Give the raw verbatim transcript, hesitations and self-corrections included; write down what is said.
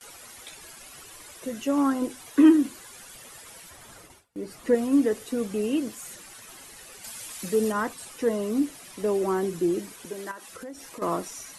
To join, you string the two beads. Do not string the one bead. Do not crisscross